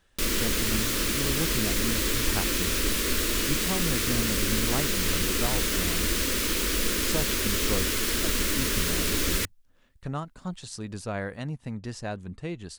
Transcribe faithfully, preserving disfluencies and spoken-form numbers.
Gentlemen, you were looking at me as compassion. You tell me a grandmother enlightened and resolved man. Such, in short, as the future man will be, cannot consciously desire anything disadvantageous